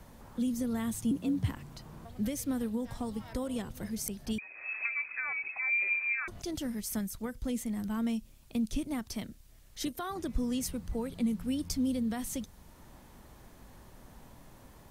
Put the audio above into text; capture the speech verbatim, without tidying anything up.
leaves a lasting impact. This mother will call Victoria for her safety. Walked into her son's workplace in Adame and kidnapped him. She filed a police report and agreed to meet investigators.